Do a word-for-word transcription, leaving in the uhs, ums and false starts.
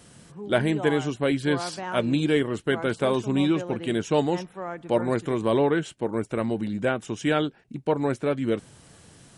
La gente en esos países admira y respeta a Estados Unidos por quienes somos, por nuestros valores, por nuestra movilidad social y por nuestra diversidad.